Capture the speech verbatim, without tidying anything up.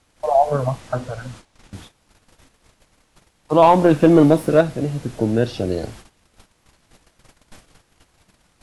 طول عمر مصر حتى الآن. طول عمر الفيلم المصري رايح في ناحية الكوميرشال يعني.